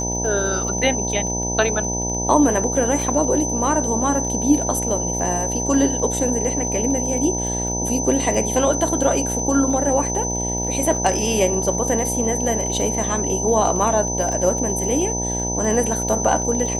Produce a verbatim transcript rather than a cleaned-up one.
قدامك يعني تختاري منه. اه ما انا بكره رايحه بقى بقولك المعرض هو معرض كبير اصلا، ففي كل الاوبشنز اللي احنا اتكلمنا فيها دي وفي كل الحاجات دي، فانا قلت اخد رايك في كله مره واحده بحيث ابقى ايه يعني مظبطه نفسي نازله شايفه هعمل ايه. هو معرض ادوات منزليه وانا نازله اختار بقى كل الحاجات